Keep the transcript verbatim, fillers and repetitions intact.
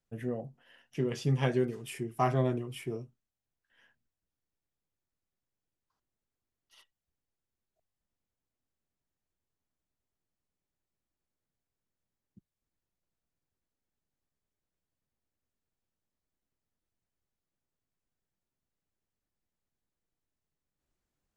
的这种这个心态就扭曲，发生了扭曲了。